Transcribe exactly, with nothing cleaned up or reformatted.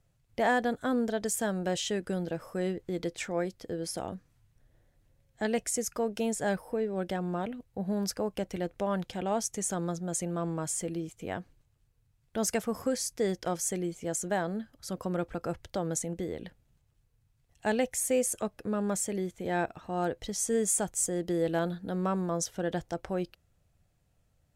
Det är den andra december tjugohundrasju i Detroit, U S A. Alexis Goggins är sju år gammal och hon ska åka till ett barnkalas tillsammans med sin mamma Celicia. De ska få skjuts dit av Celicias vän som kommer att plocka upp dem med sin bil. Alexis och mamma Celicia har precis satt sig i bilen när mammans före detta pojk